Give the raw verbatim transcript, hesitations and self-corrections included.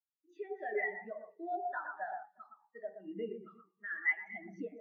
千个人有多少的、哦、这个比率、哦、那来呈现。